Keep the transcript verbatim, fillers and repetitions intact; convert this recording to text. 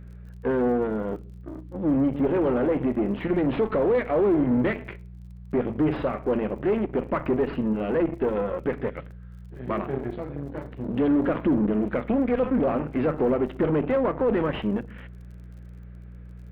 Euh, ni tiré la legge di sul menso che ha un bec per bessa con aeroplani per pas che bessin la legge per terra. Voilà. Del cartoon, del cartoon che era più grande, esatto, la permetteva a co de macchine.